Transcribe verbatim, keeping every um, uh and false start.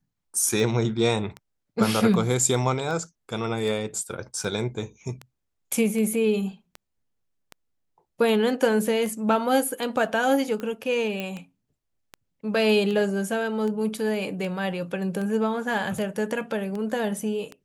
Sí, muy bien. Cuando recoges cien monedas, gana una vida extra. Excelente. Sí, sí, sí. Bueno, entonces vamos empatados y yo creo que ve, los dos sabemos mucho de, de Mario, pero entonces vamos a hacerte otra pregunta a ver si